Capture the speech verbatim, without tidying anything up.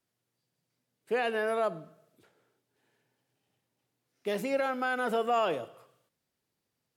فعلا يا رب كثيرا ما نتضايق